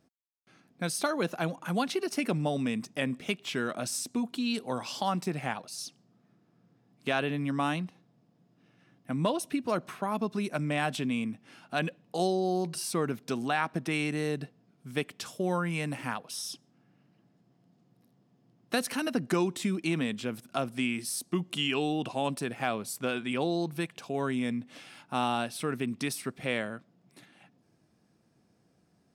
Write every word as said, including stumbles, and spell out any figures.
Now, to start with, I, I want you to take a moment and picture a spooky or haunted house. Got it in your mind? Now, most people are probably imagining an old, sort of dilapidated, Victorian house. That's kind of the go-to image of, of the spooky old haunted house, the, the old Victorian, uh, sort of in disrepair.